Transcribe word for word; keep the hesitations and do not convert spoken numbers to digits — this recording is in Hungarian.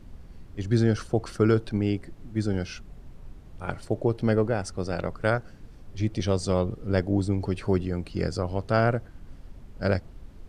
és bizonyos fok fölött még bizonyos pár fokot meg a gázkazárak rá, és itt is azzal legúzunk, hogy hogy jön ki ez a határ.